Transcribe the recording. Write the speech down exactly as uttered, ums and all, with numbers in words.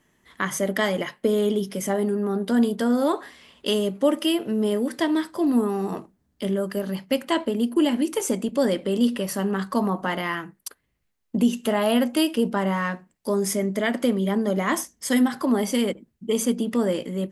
acerca de las pelis, que saben un montón y todo, eh, porque me gusta más como en lo que respecta a películas, ¿viste ese tipo de pelis que son más como para distraerte que para concentrarte mirándolas? Soy más como de ese, de ese tipo de, de